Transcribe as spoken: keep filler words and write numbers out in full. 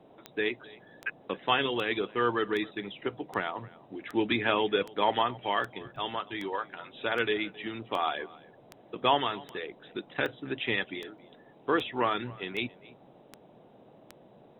Stakes, the final leg of Thoroughbred Racing's Triple Crown, which will be held at Belmont Park in Elmont, New York on Saturday, June fifth. The Belmont Stakes, the test of the champion, first run in eight